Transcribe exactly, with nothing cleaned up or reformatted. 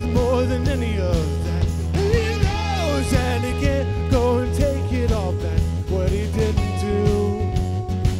more than any of that. And he knows, and he can't go and take it all back. What he didn't do,